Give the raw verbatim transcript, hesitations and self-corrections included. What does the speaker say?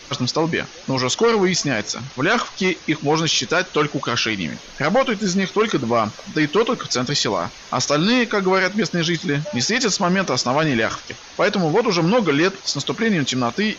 в каждом столбе. Но уже скоро выясняется, в ляховке их можно считать только украшениями. Работают из них только два, да и то только в центре села. Остальные, как говорят местные жители, не светят с момента основания ляховки. Поэтому вот уже много лет с наступлением темноты